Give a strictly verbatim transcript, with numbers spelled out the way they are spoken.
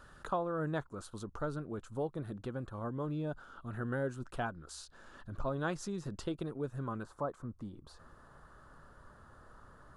collar or necklace was a present which Vulcan had given to Harmonia on her marriage with Cadmus, and Polynices had taken it with him on his flight from Thebes.